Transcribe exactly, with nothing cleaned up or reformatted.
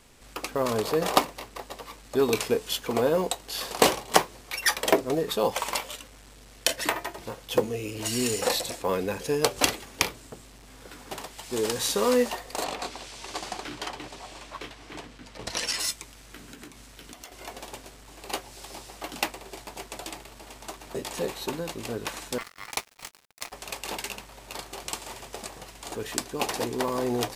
prise in, the other clips come out, and it's off. That took me years to find that out. Do this side. It takes a little bit of, because you've got to line it